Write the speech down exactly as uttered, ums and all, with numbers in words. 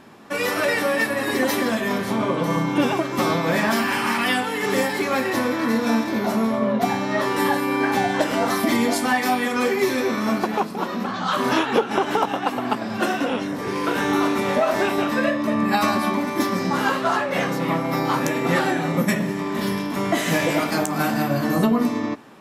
Feels like I'm your Another one?